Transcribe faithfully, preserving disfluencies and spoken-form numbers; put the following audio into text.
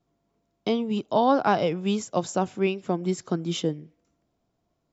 and we all are at risk of suffering from this condition